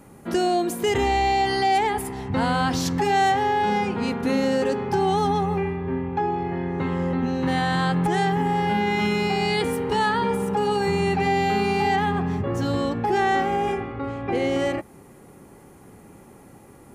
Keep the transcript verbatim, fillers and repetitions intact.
तुम sirelės aš kaip ir tu, metais paskui vėją tu kaip ir